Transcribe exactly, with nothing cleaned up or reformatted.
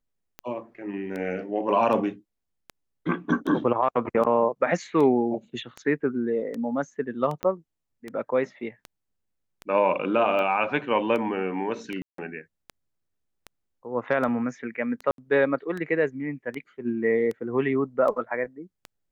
اه كان آه، وبالعربي. وبالعربي اه بحسه في شخصية الممثل الهطل بيبقى كويس فيها. اه لا على فكرة والله م- ممثل جامد يعني. هو فعلا ممثل جامد. طب ما تقول لي كده يا زميلي، انت ليك في ال في الهوليوود بقى والحاجات دي؟